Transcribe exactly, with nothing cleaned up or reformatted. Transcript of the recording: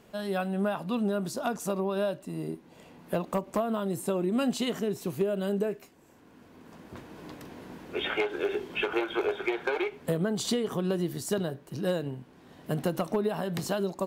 يعني ما يحضرني بس أكثر روايات القطان عن الثوري. من شيخ سفيان عندك؟ شيخ سفيان الثوري؟ من الشيخ الذي في السند الآن؟ أنت تقول يحيى بن سعد القطان.